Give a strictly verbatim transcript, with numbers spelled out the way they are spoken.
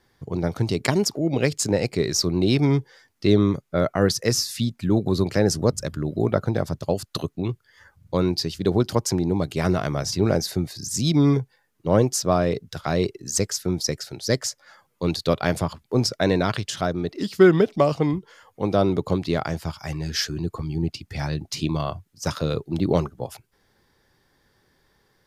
Und dann könnt ihr ganz oben rechts in der Ecke, ist so neben dem äh, R S S-Feed-Logo so ein kleines WhatsApp-Logo. Da könnt ihr einfach draufdrücken. Und ich wiederhole trotzdem die Nummer gerne einmal. Das ist die null eins fünf sieben neun zwei drei sechs fünf sechs fünf sechs. Und dort einfach uns eine Nachricht schreiben mit "Ich will mitmachen" und dann bekommt ihr einfach eine schöne Community-Perlen-Thema-Sache um die Ohren geworfen.